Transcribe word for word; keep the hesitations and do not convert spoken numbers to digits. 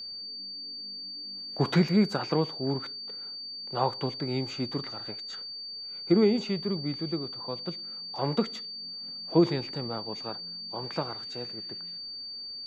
Гүтгэлгийг залруулах үүрэгт ноогдуулдаг ийм шийдвэр л гаргахыг гэж. Хэрвээ энэ шийдвэрийг биелүүлээгүй тохиолдолд гомдогч хууль хяналтын байгууллагаар гомдлоо гаргаж ял гэдэг